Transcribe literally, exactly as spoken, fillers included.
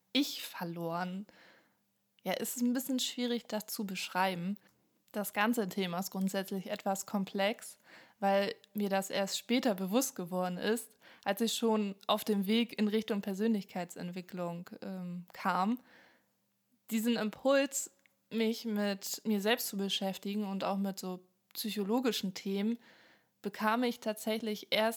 Ich verloren. Ja, es ist ein bisschen schwierig, das zu beschreiben. Das ganze Thema ist grundsätzlich etwas komplex, weil mir das erst später bewusst geworden ist, als ich schon auf dem Weg in Richtung Persönlichkeitsentwicklung ähm, kam. Diesen Impuls, mich mit mir selbst zu beschäftigen und auch mit so psychologischen Themen, bekam ich tatsächlich erst